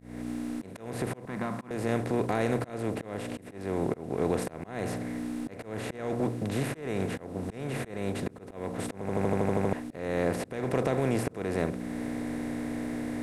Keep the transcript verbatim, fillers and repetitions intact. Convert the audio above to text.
Então, se for pegar, por exemplo, aí no caso o que eu acho que fez eu, eu, eu gostar mais, é que eu achei algo diferente, algo bem diferente do que eu estava acostumado. É, você pega o protagonista, por exemplo.